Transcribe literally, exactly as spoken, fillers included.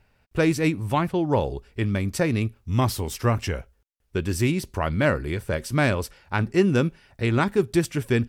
plays a vital role in maintaining muscle structure. The disease primarily affects males, and in them, a lack of dystrophin